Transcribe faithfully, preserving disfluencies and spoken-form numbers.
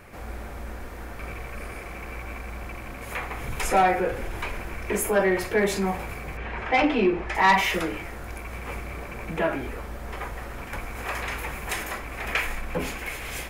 Sorry, but this letter is personal. Thank you, Ashley W.